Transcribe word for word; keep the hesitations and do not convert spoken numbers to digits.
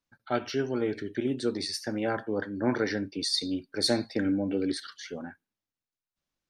Agevole il riutilizzo di sistemi hardware non recentissimi presenti nel mondo dell'istruzione.